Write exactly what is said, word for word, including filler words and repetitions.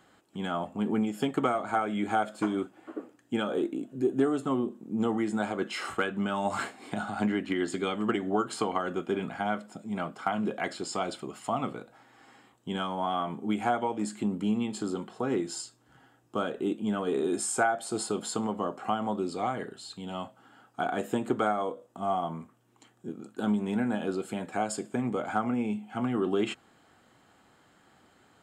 You know, when, when you think about how you have to, you know, it, there was no no reason to have a treadmill a hundred years ago. Everybody worked so hard that they didn't have, you know, time to exercise for the fun of it. You know, um, we have all these conveniences in place, but it, you know, it, it saps us of some of our primal desires. You know, I, I think about, um, I mean, the internet is a fantastic thing, but how many how many relations